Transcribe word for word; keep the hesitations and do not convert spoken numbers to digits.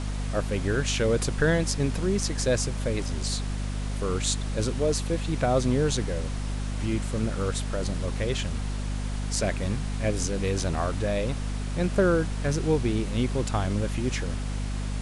Our figures show its appearance in three successive phases. First, as it was fifty thousand years ago, viewed from the Earth's present location. Second, as it is in our day. And third, as it will be in equal time in the future.